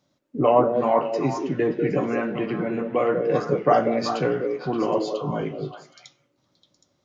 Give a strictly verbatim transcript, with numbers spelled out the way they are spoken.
Lord North is today predominantly remembered as the Prime Minister who lost America.